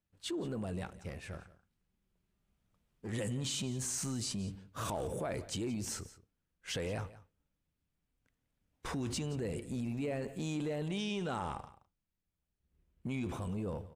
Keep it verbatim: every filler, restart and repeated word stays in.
就那么两件事儿。人心私心好坏结于此，谁呀、啊？普京的伊莲伊莲丽娜女朋友